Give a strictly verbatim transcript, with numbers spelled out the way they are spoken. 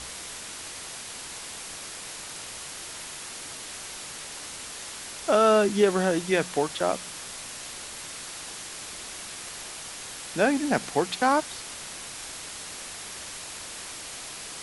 Uh, you ever had, you have pork chop? No, you didn't have pork chops?